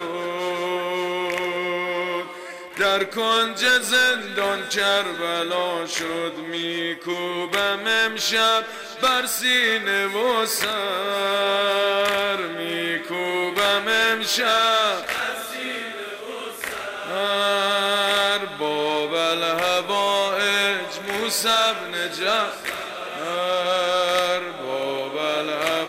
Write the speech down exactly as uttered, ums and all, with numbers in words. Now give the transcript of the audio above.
در کنج زندان کربلا شد، میکوبم امشب بر سینه و سر، میکوبم امشب بر سینه و سر. باب الهوائج موسی بن جعفر، باب الهوائج